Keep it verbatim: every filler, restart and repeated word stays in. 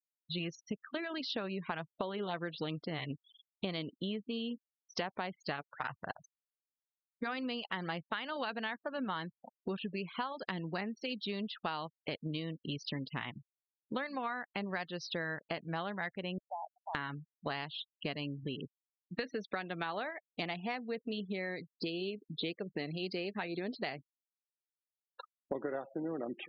to clearly show you how to fully leverage LinkedIn in an easy, step-by-step process. Join me on my final webinar for the month, which will be held on Wednesday, June twelfth at noon Eastern Time. Learn more and register at mellermarketing dot com slash getting leads. This is Brenda Meller, and I have with me here Dave Jacobson. Hey, Dave, how are you doing today? Well, good afternoon. I'm